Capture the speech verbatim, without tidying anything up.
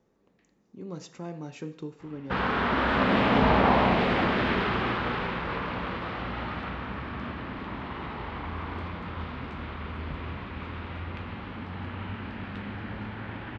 You must try Mushroom Tofu when you are